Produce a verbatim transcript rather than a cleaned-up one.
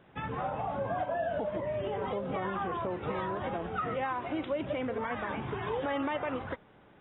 Those bunnies are so tame. Look at them. Yeah, he's way tamer than my bunny. My, my bunny's pretty